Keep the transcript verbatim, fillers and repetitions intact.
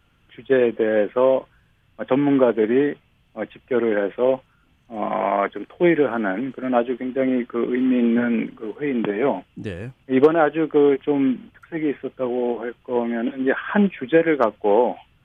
주제에 대해서 전문가들이 집결을 해서 어, 좀 토의를 하는 그런 아주 굉장히 그 의미 있는 그 회의인데요. 네. 이번에 아주 그 좀 특색이 있었다고 할 거면은 이제 한 주제를 갖고